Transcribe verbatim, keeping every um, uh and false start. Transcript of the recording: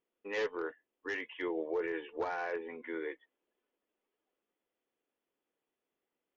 never ridicule what is wise and good.